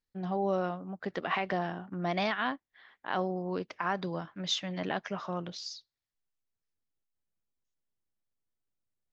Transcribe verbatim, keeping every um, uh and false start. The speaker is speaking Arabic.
ان هو ممكن تبقى حاجة مناعة او عدوى، مش من الاكل خالص.